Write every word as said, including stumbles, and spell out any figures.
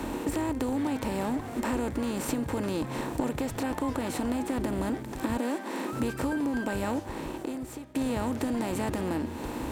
जादु मायथाइयाव भारतनि सिम्फनी अर्केस्ट्राखौ गायसननाय जादोंमोन आरो बेखौ मुम्बाइआव एन सि पि आव दोननाय जादोंमोन।